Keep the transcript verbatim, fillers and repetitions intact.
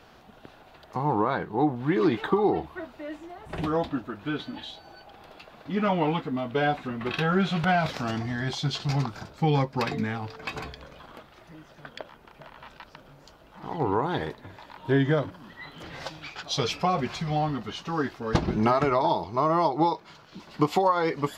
All right. Well, really cool. Open for business? We're open for business. You don't want to look at my bathroom, but there is a bathroom here. It's just full up right now. All right. There you go. So it's probably too long of a story for you. But not at all. Not at all. Well, before I before